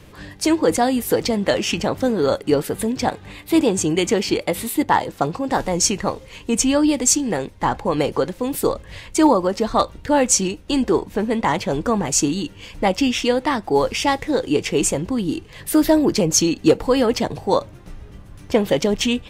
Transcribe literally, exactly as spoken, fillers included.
军火交易所占的市场份额有所增长，最典型的就是 S 四百 防空导弹系统以其优越的性能打破美国的封锁。继我国之后，土耳其、印度纷纷达成购买协议，乃至石油大国沙特也垂涎不已，苏三五战区也颇有斩获。众所周知，